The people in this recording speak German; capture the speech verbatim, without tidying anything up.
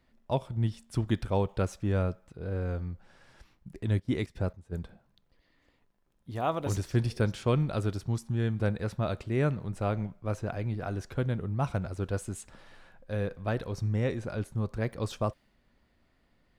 auch nicht zugetraut, dass wir ähm, Energieexperten sind. Ja, aber das... Und das finde ich dann schon, also das mussten wir ihm dann erstmal erklären und sagen, was wir eigentlich alles können und machen. Also dass es äh, weitaus mehr ist als nur Dreck aus Schwarz.